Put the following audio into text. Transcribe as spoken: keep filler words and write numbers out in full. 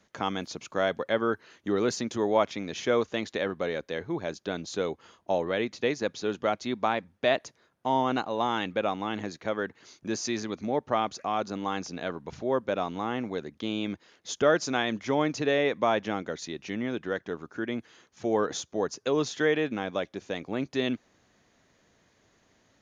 comment, subscribe, wherever you are listening to or watching the show. Thanks to everybody out there who has done so already. Today's episode is brought to you by Bet Online. Bet Online has you covered this season with more props, odds, and lines than ever before. Bet Online, where the game starts. And I am joined today by John Garcia Junior, the Director of Recruiting for Sports Illustrated. And I'd like to thank LinkedIn